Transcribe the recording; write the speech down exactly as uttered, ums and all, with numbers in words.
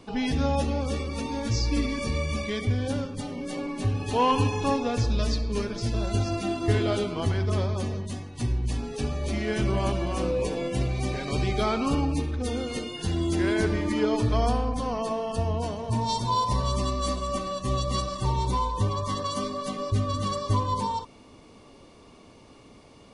Olvidaba decir que te amo con todas las fuerzas que el alma me da. Quiero amar, que no diga nunca que vivió jamás.